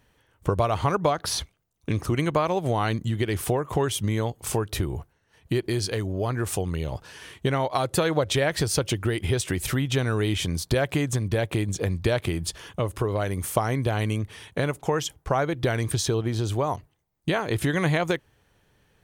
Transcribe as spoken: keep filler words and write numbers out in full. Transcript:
For about one hundred bucks, including a bottle of wine, you get a four-course meal for two. It is a wonderful meal. You know, I'll tell you what, Jack's has such a great history. Three generations, decades and decades and decades of providing fine dining and, of course, private dining facilities as well. Yeah, if you're going to have that